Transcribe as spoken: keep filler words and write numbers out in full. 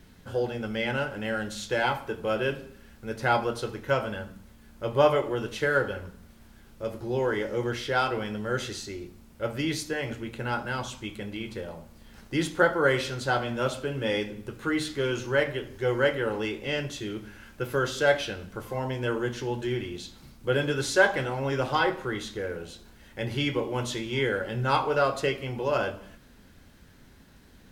holding the manna and Aaron's staff that budded, and the tablets of the covenant. Above it were the cherubim of glory overshadowing the mercy seat. Of these things we cannot now speak in detail. These preparations having thus been made, the priests goes regu- go regularly into the first section, performing their ritual duties. But into the second only the high priest goes, and he but once a year, and not without taking blood,